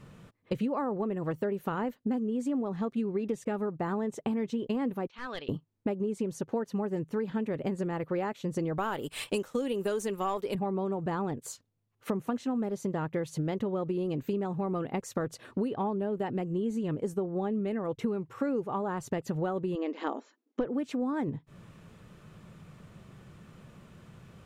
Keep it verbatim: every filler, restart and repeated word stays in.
If you are a woman over thirty-five, magnesium will help you rediscover balance, energy, and vitality. Magnesium supports more than three hundred enzymatic reactions in your body, including those involved in hormonal balance. From functional medicine doctors to mental well-being and female hormone experts, we all know that magnesium is the one mineral to improve all aspects of well-being and health. But which one?